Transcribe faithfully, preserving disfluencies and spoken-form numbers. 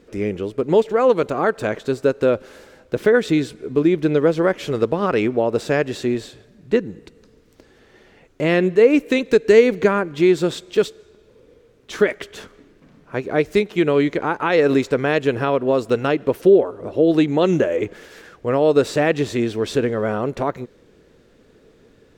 the angels. But most relevant to our text is that the, the Pharisees believed in the resurrection of the body while the Sadducees didn't. And they think that they've got Jesus just tricked. I, I think, you know, you can, I, I at least imagine how it was the night before, Holy Monday, when all the Sadducees were sitting around talking.